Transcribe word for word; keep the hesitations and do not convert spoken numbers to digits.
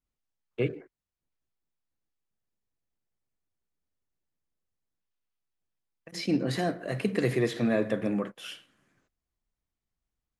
Okey. Sí, o sea, ¿a qué te refieres con el altar de muertos?